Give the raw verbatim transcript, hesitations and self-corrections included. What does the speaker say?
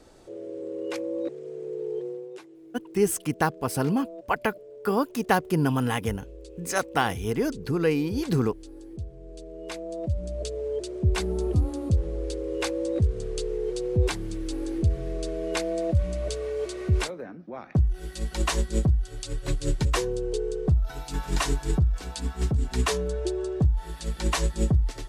त्यस किताब पसलमा पटक्क किताब किन्न मन लागेन। जता हेऱ्यो धुलै धुलो।